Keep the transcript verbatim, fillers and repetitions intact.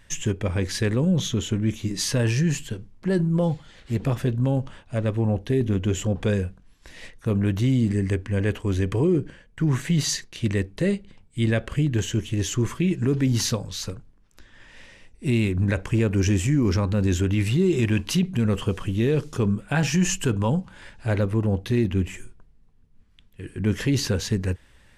par excellence, celui qui s'ajuste pleinement et parfaitement à la volonté de, de son Père. Comme le dit la lettre aux Hébreux, tout fils qu'il était, il apprit de ce qu'il souffrit l'obéissance. Et la prière de Jésus au Jardin des Oliviers est le type de notre prière comme ajustement à la volonté de Dieu. Le Christ, c'est